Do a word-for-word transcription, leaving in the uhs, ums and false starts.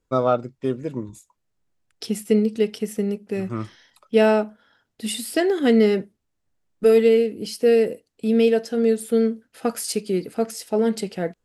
vardık diyebilir miyiz? Kesinlikle Hı kesinlikle. hı. Ya düşünsene hani böyle işte e-mail atamıyorsun, fax çeki, fax falan çeker